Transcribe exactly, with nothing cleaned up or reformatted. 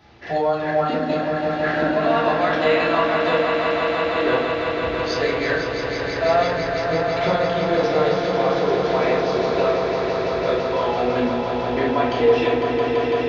Stay here. Um, trying to keep it as nice as possible with plants and stuff, like foam and here's my kitchen.